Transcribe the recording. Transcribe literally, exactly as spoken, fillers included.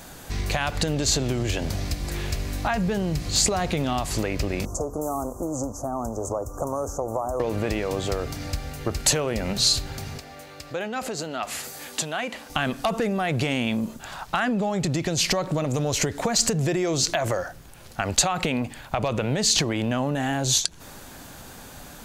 Captain Disillusion. I've been slacking off lately, taking on easy challenges like commercial viral videos or reptilians. But enough is enough. Tonight, I'm upping my game. I'm going to deconstruct one of the most requested videos ever. I'm talking about the mystery known as